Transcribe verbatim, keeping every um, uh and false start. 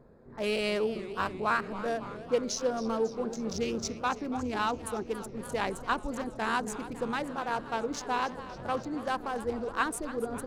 É, a guarda, que ele chama o contingente patrimonial, que são aqueles policiais aposentados, que fica mais barato para o Estado, para utilizar fazendo a segurança